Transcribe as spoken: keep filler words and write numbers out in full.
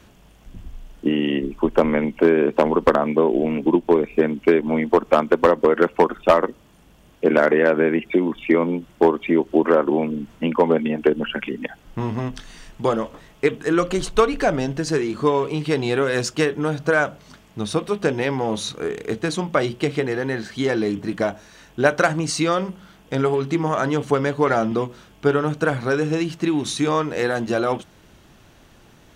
y justamente estamos preparando un grupo de gente muy importante para poder reforzar el área de distribución por si ocurre algún inconveniente en nuestras líneas. Uh-huh. Bueno, eh, lo que históricamente se dijo, ingeniero, es que nuestra nosotros tenemos, eh, este es un país que genera energía eléctrica. La transmisión en los últimos años fue mejorando, pero nuestras redes de distribución eran ya la opción.